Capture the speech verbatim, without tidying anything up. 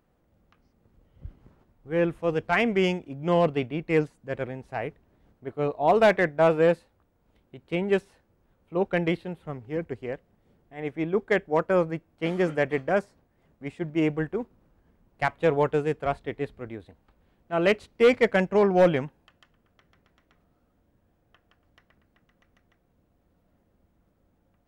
We will for the time being ignore the details that are inside, because all that it does is it changes flow conditions from here to here, and if we look at what are the changes that it does, we should be able to capture what is the thrust it is producing. Now let us take a control volume